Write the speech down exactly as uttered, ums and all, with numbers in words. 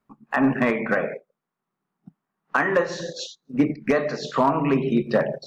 anhydride. Unless it gets strongly heated,